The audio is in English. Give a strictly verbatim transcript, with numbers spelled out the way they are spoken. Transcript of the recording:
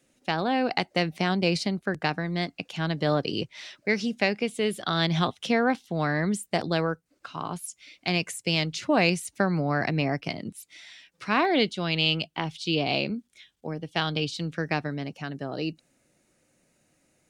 fellow at the Foundation for Government Accountability, where he focuses on healthcare reforms that lower costs and expand choice for more Americans. Prior to joining F G A, or the Foundation for Government Accountability,